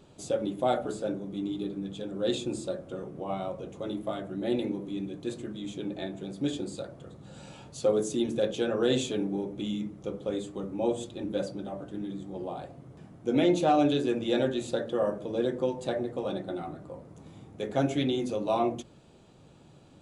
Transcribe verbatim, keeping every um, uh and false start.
seventy-five percent will be needed in the generation sector, while the twenty-five remaining will be in the distribution and transmission sectors. So it seems that generation will be the place where most investment opportunities will lie. The main challenges in the energy sector are political, technical, and economical. The country needs a long-term